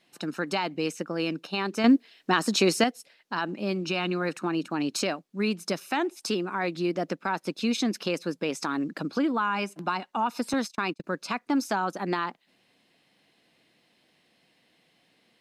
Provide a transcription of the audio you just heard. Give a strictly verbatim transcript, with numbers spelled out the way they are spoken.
him for dead, basically, in Canton, Massachusetts, um, in January of twenty twenty-two. Reed's defense team argued that the prosecution's case was based on complete lies by officers trying to protect themselves, and that